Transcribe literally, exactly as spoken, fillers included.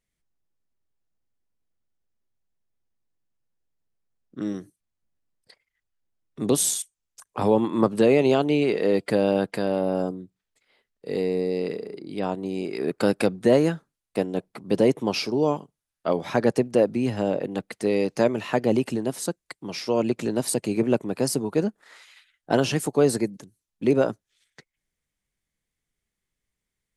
امم بص، هو مبدئيا يعني آه، ك ك آه، يعني ك كبداية، كأنك بداية مشروع أو حاجة تبدأ بيها، إنك ت- تعمل حاجة ليك لنفسك، مشروع ليك لنفسك يجيب لك مكاسب وكده. أنا شايفه كويس جدا. ليه بقى؟